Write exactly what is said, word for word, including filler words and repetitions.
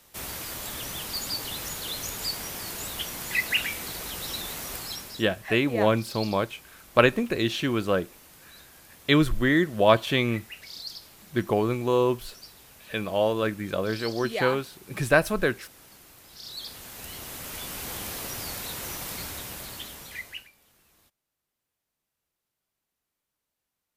Yeah, they yeah. won so much. But I think the issue was like, it was weird watching the Golden Globes and all like these other award yeah. shows, because that's what they're. Tr-